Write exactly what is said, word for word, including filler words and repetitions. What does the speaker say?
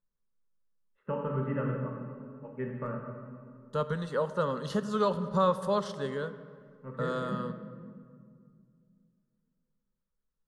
Ich glaube, da wird jeder mitmachen. Auf jeden Fall. Da bin ich auch der Meinung. Ich hätte sogar auch ein paar Vorschläge. Okay. Äh,